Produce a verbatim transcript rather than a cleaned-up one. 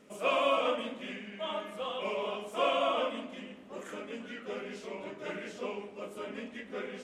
Пацаненький, пацаненький, пацаненький корешок, корешок, пацаненький корешок.